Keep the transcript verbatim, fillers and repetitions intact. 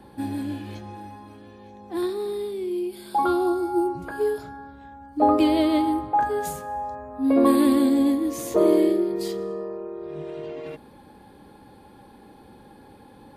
message.